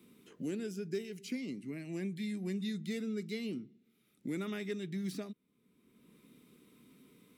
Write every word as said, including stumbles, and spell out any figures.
When is a day of change? When, when do you, when do you get in the game? When am I going to do something?